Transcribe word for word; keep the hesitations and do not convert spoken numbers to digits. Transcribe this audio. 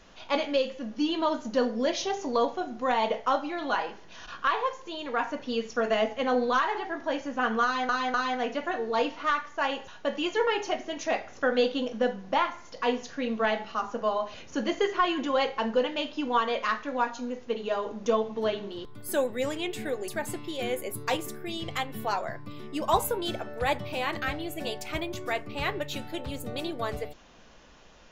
and it makes the most delicious loaf of bread of your life. I have seen recipes for this in a lot of different places online, online, like different life hack sites, but these are my tips and tricks for making the best ice cream bread possible. So this is how you do it. I'm gonna make you want it after watching this video. Don't blame me. So really and truly, this recipe is, is ice cream and flour. You also need a bread pan. I'm using a ten inch bread pan, but you could use mini ones if